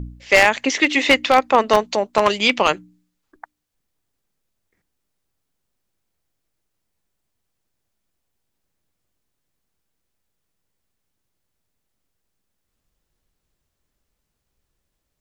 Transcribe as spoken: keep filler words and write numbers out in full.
Faire. Qu'est-ce que tu fais toi pendant ton temps libre?